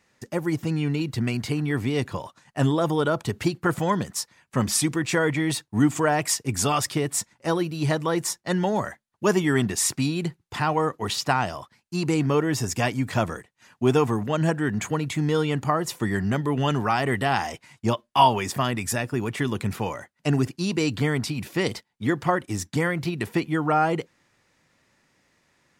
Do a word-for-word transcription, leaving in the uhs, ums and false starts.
Everything you need to maintain your vehicle and level it up to peak performance, from superchargers, roof racks, exhaust kits, L E D headlights, and more. Whether you're into speed, power, or style, eBay Motors has got you covered. With over one hundred twenty-two million parts for your number one ride or die, you'll always find exactly what you're looking for. And with eBay Guaranteed Fit, your part is guaranteed to fit your ride